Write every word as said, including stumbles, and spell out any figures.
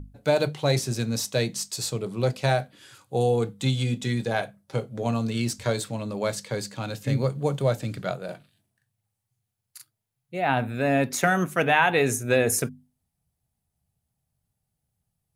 better places in the States to sort of look at, or do you do that, put one on the East Coast, one on the West Coast kind of thing? What, what do I think about that? Yeah, the term for that is the